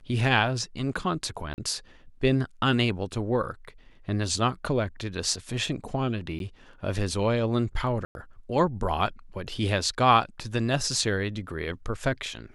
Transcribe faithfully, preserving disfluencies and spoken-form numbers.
He has, in consequence, been unable to work, and has not collected a sufficient quantity of his oil and powder, or brought what he has got to the necessary degree of perfection.